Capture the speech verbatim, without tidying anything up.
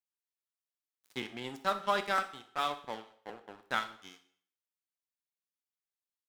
前面新開間麵包鋪好好生意